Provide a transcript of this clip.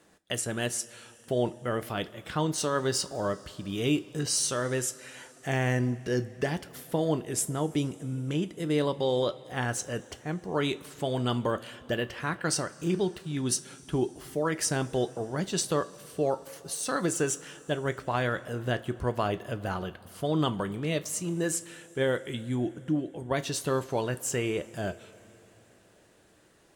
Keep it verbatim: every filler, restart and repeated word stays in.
S M S, Phone Verified Account Service, or a P V A service. And uh, that phone is now being made available as a temporary phone number that attackers are able to use to, for example, register for services that require that you provide a valid phone number. And you may have seen this where you do register for, let's say, a